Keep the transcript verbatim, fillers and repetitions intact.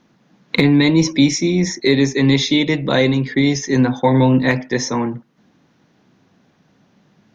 In many species, it is initiated by an increase in the hormone ecdysone.